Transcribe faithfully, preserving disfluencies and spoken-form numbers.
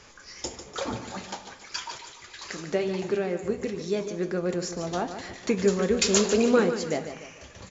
Когда я играю в игры, я тебе говорю слова, ты говорю, я не понимаю тебя.